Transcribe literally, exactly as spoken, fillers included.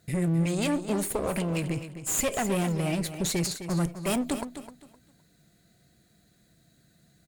Hør mere om udfordringen ved selv at være en læringsproces, og hvordan du